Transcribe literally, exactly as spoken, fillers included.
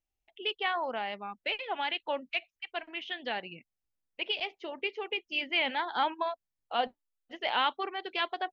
Exactly क्या हो रहा है वहां पे, हमारे कॉन्टेक्ट की परमिशन जा रही है। देखिए, ऐसी छोटी छोटी चीजें है ना, हम अ, जैसे आप और मैं तो क्या पता